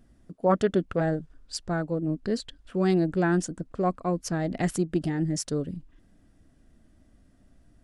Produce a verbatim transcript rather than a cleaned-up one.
A quarter to twelve, Spargo noticed, throwing a glance at the clock outside as he began his story.